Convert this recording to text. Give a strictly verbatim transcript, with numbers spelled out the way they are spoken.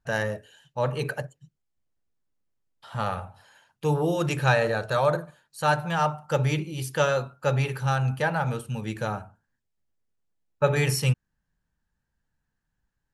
है और एक अच्छ- हाँ, तो वो दिखाया जाता है। और साथ में आप कबीर, इसका कबीर खान क्या नाम है उस मूवी का, कबीर सिंह।